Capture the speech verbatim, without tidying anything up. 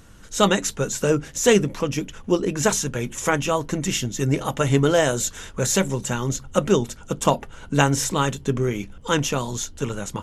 Some experts, though, say the project will exacerbate fragile conditions in the upper Himalayas, where several towns are built atop landslide debris. I'm Charles Dilladesma.